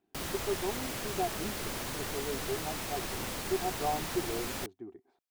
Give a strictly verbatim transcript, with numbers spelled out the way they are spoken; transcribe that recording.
It was only through that instant that the Ranger had frightened who had gone to learn his duties.